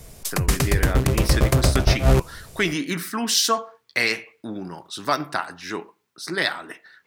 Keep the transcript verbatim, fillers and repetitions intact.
Potete vedere all'inizio di questo ciclo. Quindi il flusso è uno svantaggio sleale